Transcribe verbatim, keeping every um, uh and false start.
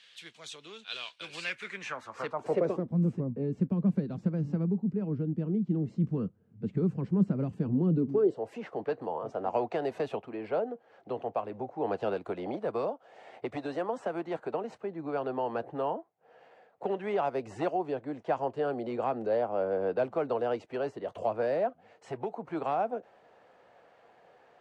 Tu mets point sur douze. Alors, donc euh, vous n'avez plus qu'une chance en fait. Faut pas se faire prendre deux fois. Euh, c'est pas encore fait. Alors ça va, ça va beaucoup plaire aux jeunes permis qui n'ont que six points. Parce que eux, franchement, ça va leur faire moins de points. Ils s'en fichent complètement. Hein. Ça n'aura aucun effet sur tous les jeunes, dont on parlait beaucoup en matière d'alcoolémie d'abord. Et puis deuxièmement, ça veut dire que dans l'esprit du gouvernement maintenant, conduire avec zéro virgule quarante et un milligrammes d'air, euh, d'alcool dans l'air expiré, c'est-à-dire trois verres, c'est beaucoup plus grave.